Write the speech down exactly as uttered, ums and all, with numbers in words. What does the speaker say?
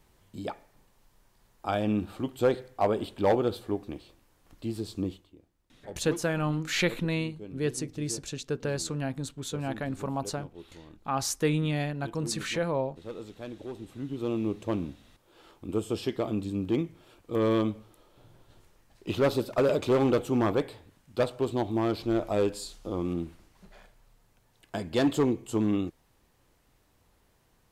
Ja, ein Flugzeug, aber ich glaube, das flog nicht. Dieses nicht hier. Přece jenom všechny věci, které si přečtete, jsou nějakým způsobem nějaká informace. A stejně na konci všeho. Das hat also keine großen Flügel, sondern nur Tonnen. Und das ist das Schicke an diesem Ding. Ich lasse jetzt alle Erklärungen dazu mal weg. Das bloß noch mal schnell als ähm, Ergänzung zum